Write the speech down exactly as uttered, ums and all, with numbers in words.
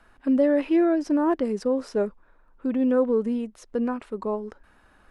And there are heroes in our days also, who do noble deeds, but not for gold.